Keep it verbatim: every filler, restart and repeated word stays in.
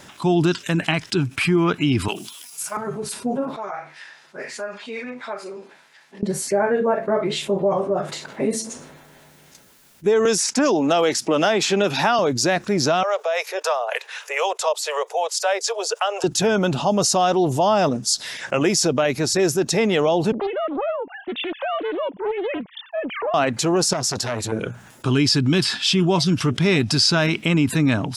called it an act of pure evil. Sarah was full of heart, like some human puzzle, and discarded like rubbish for wildlife to graze. There is still no explanation of how exactly Zara Baker died. The autopsy report states it was undetermined homicidal violence. Elisa Baker says the ten-year-old had been unwell, but she started not breathing and tried to resuscitate her. Police admit she wasn't prepared to say anything else.